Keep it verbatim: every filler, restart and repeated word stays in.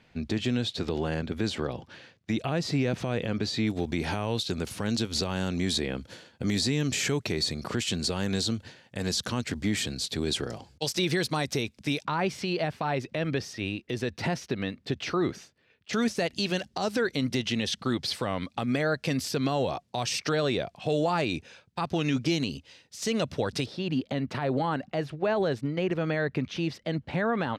indigenous to the land of Israel. The I C F I Embassy will be housed in the Friends of Zion Museum, a museum showcasing Christian Zionism and its contributions to Israel. Well, Steve, here's my take. The I C F I's embassy is a testament to truth. Truth that even other indigenous groups from American Samoa, Australia, Hawaii, Papua New Guinea, Singapore, Tahiti, and Taiwan, as well as Native American chiefs and paramount